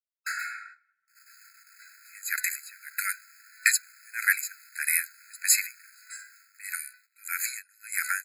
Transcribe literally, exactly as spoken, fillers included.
Ciencia artificial actual es muy buena realizando tareas muy específicas, pero todavía no hay avance.